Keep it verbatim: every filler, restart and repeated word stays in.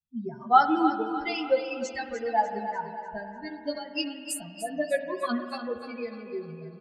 ಯಾವಾಗ್ಲೂ ಒಬ್ಬರೇ ಇರೋಕೆ ಇಷ್ಟಪಡೋರಾದ್ರಿಂದ ತದ್ವಿರುದ್ಧವಾಗಿ ನಿಮ್ಮ ಸಂಬಂಧಗಳಿಗೂ ಮಹತ್ವ ಕೊಡ್ತೀರಿ ಅನ್ನೋದು